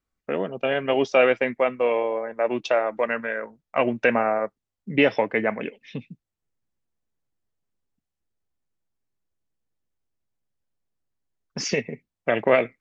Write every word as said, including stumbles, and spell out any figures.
Pero bueno, también me gusta de vez en cuando en la ducha ponerme algún tema viejo que llamo yo. Sí, tal cual.